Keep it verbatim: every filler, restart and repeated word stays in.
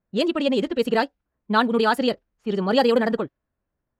ஏன் இப்படி என்னை எதிர்த்து பேசுகிறாய்? நான் உன்னுடைய ஆசிரியர். சிறிது மரியாதையோடு நடந்து கொள்.